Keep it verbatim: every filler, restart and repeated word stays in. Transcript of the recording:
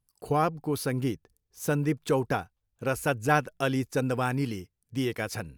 ख्वाबको सङ्गीत सन्दिप चौटा र सज्जाद अली चन्दवानीले दिएका छन्।